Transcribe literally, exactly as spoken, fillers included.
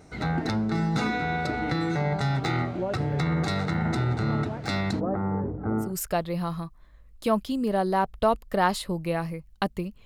ਮਹਿਸੂਸ ਕਰ ਰਿਹਾ ਹਾਂ ਕਿਉਂਕਿ ਮੇਰਾ ਲੈਪਟਾਪ ਕਰੈਸ਼ ਹੋ ਗਿਆ ਹੈ ਅਤੇ